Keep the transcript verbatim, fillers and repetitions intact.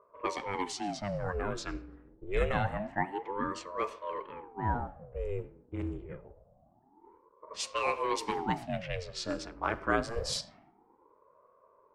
His honor sees him or knows him. You know him, for he dwells roughly a rare babe in you. The spirit who has been a refuge, Jesus says, in my presence,